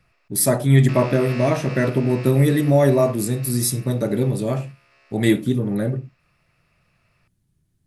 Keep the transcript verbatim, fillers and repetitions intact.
o saquinho de papel embaixo, aperta o botão e ele moe lá duzentos e cinquenta gramas, eu acho. Ou meio quilo, não lembro.